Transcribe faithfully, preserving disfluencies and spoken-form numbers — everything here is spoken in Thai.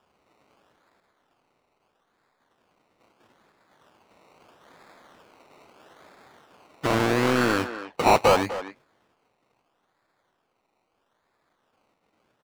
อืมครับผม